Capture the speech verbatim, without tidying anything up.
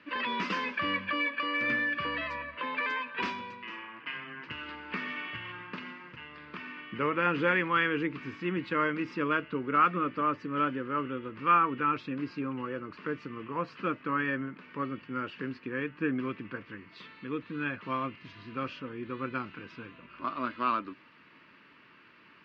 Dobar dan, želim, moje ime Žikica Simić, ova emisija Leto u gradu na talasima Radio Beograda dva. U današnjoj emisiji imamo jednog specijalnog gosta, to je poznati naš filmski reditelj Milutin Petrović. Milutine, hvala ti što si došao i dobar dan pre svega. Hvala, hvala.